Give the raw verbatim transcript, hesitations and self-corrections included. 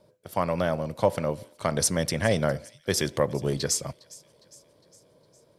the final nail in the coffin of kind of cementing, hey, no, this is probably just some.